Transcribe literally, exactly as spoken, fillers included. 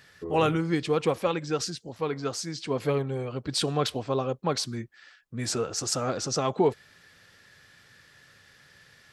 pour la Ouais. lever. Tu vois, tu vas faire l'exercice pour faire l'exercice, tu vas faire une euh, répétition max pour faire la rep max, mais, mais ça, ça, sert à, ça sert à quoi?